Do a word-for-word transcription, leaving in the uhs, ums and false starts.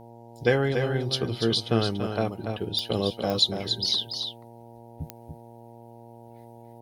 Larry learns for the first time what happened to his fellow passengers.